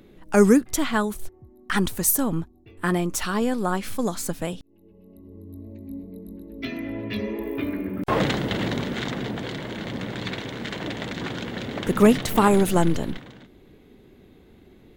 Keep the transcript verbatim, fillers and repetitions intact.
a route to health, and for some, an entire life philosophy. The Great Fire of London.